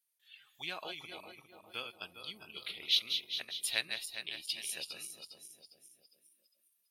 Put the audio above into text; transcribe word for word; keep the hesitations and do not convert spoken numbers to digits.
We are opening the, a new location at ten eighty-seven.